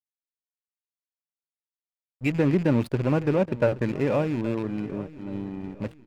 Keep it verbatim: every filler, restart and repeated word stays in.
جدا جدا، واستخدامات دلوقتي بتاعت الاي اي والماشين